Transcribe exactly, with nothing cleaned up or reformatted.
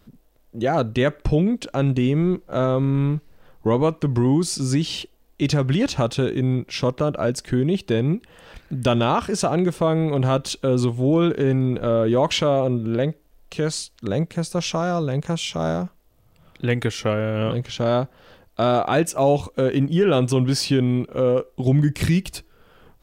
ja, der Punkt, an dem ähm, Robert the Bruce sich etabliert hatte in Schottland als König, denn danach ist er angefangen und hat äh, sowohl in äh, Yorkshire und Lancast- Lancastershire, Lancashire, Lancashire, ja. Lancashire, äh, als auch äh, in Irland so ein bisschen äh, rumgekriegt